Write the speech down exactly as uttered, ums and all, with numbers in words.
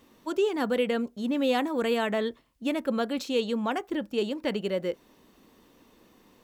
புதிய நபரிடம் இனிமையான உரையாடல் எனக்கு மகிழ்ச்சியையும் மனதிருப்தியையும் தருகிறது.